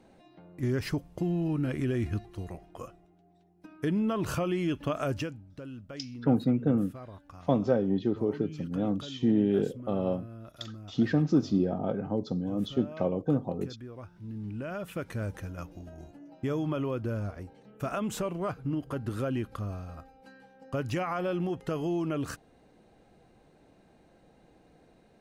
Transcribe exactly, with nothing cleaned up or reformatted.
يشقون إليه الطرق. إن الخليط أجد البين 重心更放在于就说是怎么样去呃提升自己啊，然后怎么样去找到更好的。لا فكاك له يوم الوداع فأمسى الرهن قد غلقا قد جعل المبتغون الخ